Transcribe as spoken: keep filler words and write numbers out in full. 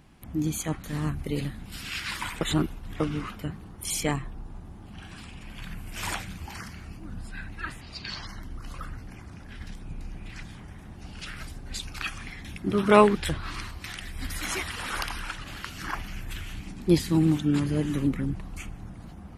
десятое апреля. Пашанская бухта вся. Доброе утро. Если его можно назвать добрым.